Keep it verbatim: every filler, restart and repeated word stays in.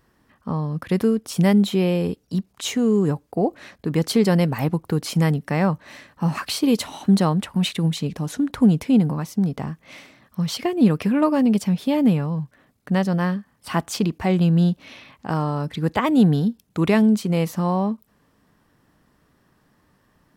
어, 그래도 지난주에 입추였고 또 며칠 전에 말복도 지나니까요. 어, 확실히 점점 조금씩 조금씩 더 숨통이 트이는 것 같습니다. 어, 시간이 이렇게 흘러가는 게 참 희한해요. 그나저나 사칠이팔님이 어, 그리고 따님이 노량진에서